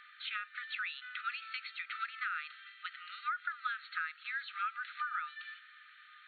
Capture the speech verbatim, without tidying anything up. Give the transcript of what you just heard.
Chapter three, twenty-six through twenty-nine. With more from last time, here's Robert Furrow.